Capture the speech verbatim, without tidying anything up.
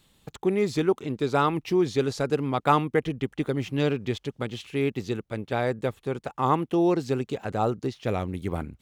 پرٛٮ۪تھ کُنہِ ضِلعُک انتظام چھُ ضِلعہٕ صدر مقامہٕ پٮ۪ٹھٕ ڈپٹی کمشنر، ڈسٹرکٹ مجسٹریٹ، ضِلعہٕ پنچایت دفتر تہٕ عام طور ضِلعہٕ کہِ عدالتٕ دٔسۍ چلاونہٕ یِوان۔